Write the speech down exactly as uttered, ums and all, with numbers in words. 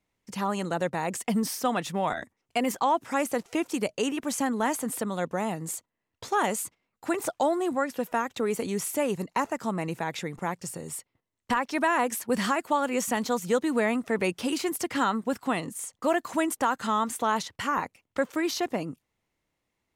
Italian leather bags, and so much more. And is all priced at fifty to eighty percent less than similar brands. Plus, Quince only works with factories that use safe and ethical manufacturing practices. Pack your bags with high-quality essentials you'll be wearing for vacations to come with Quince. Go to quince.com slash pack for free shipping.